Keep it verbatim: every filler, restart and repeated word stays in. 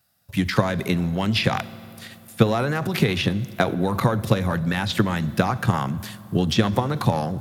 your tribe in one shot. Fill out an application at work hard play hard mastermind dot com. We'll jump on a call.